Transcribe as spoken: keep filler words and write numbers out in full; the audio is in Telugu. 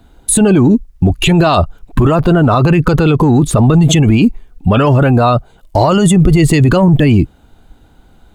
సునలు ముఖ్యంగా పురాతన నాగరికతలకు సంబంధించినవి మనోహరంగా, ఆలోచింపజేసేవిగా ఉంటాయి.